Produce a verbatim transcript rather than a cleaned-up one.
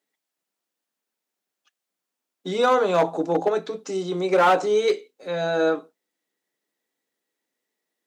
Io mi occupo, come tutti gli immigrati, eh,